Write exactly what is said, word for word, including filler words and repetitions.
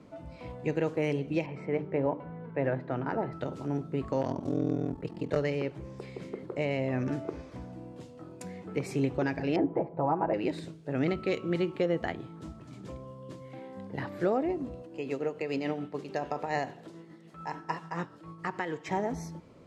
Yo creo que el viaje se despegó, pero esto nada, esto con un pico, un pizquito de, eh, de silicona caliente, esto va maravilloso. Pero miren qué, miren qué detalle. Las flores, que yo creo que vinieron un poquito apapadas, apaluchadas,